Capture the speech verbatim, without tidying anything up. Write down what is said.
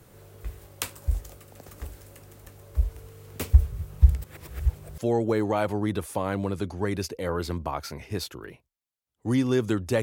Four-way rivalry defined one of the greatest eras in boxing history. Relive their decades